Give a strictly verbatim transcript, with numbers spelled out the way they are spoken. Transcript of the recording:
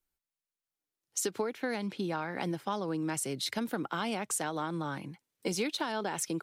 Support for N P R and the following message come from I X L Online. Is your child asking